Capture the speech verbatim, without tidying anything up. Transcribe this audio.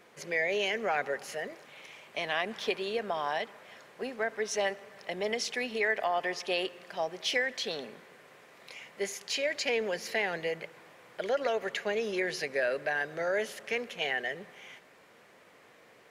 Mary Ann Robertson, and I'm Kitty Ahmad. We represent a ministry here at Aldersgate called the Cheer Team. This Cheer Team was founded a little over twenty years ago by Maurice Kincannon.